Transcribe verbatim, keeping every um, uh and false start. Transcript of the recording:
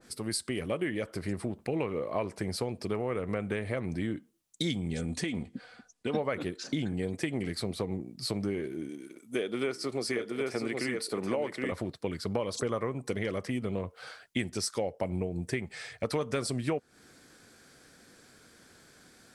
Och vi spelade ju jättefin fotboll och allting sånt, och det var det, men det hände ju ingenting. Det var verkligen ingenting liksom som, som det, det, det, det som man ser, det, det Henrik Rydström-lag spelar fotboll liksom, bara spela runt den hela tiden och inte skapa någonting. Jag tror att den som jobbar